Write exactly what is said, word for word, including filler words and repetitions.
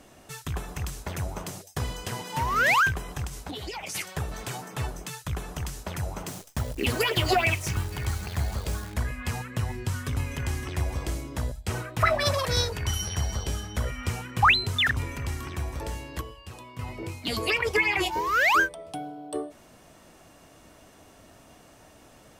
Yes! You ready for it? You very ready?